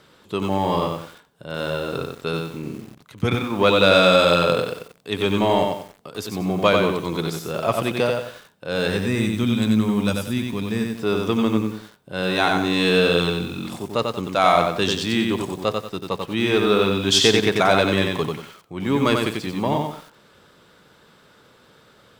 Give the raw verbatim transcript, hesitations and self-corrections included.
كبر ولا ايفينمون اسمه موبايل وورلد كونغرس افريكا. هذه يدل انه لافريك ولات ضمن يعني الخطط نتاع التجديد وخطط التطوير للشركات العالميه الكل. واليوم ايفيكتيفمون